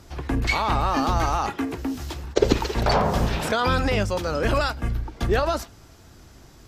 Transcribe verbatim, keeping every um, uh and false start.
ああああ、捕まんねえよそんなの。やばやば。